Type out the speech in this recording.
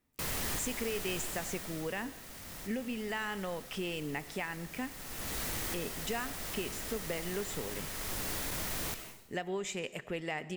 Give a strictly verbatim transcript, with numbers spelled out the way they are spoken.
Si crede essa sicura, lo villano che na chianca e già che sto bello sole. La voce è quella di